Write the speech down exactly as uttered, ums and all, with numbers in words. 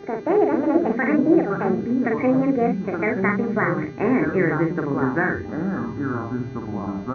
Today they can find beautiful and be premium gifts to show-stopping flowers. And irresistible dessert. And irresistible dessert.